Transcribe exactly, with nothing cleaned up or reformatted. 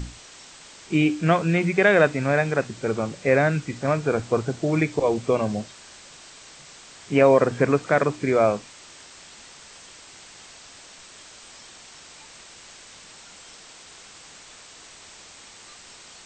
Y no, ni siquiera gratis, no eran gratis, perdón, eran sistemas de transporte público autónomos y aborrecer los carros privados.